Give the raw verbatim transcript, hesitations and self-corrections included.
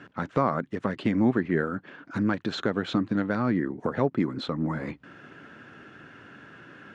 I thought if I came over here, I might discover something of value or help you in some way.